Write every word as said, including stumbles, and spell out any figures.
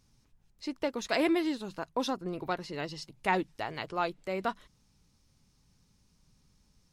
Sitten, koska eihän me siis osata, osata niin kuin varsinaisesti käyttää näitä laitteita,